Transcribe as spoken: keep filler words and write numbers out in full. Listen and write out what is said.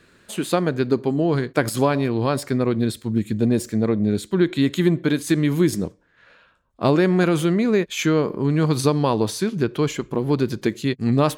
саме для допомоги так званій Луганській Народній Республіці, Донецькій Народній Республіці, які він перед цим і визнав. Але ми розуміли, що у нього замало сил для того, щоб проводити такі наступи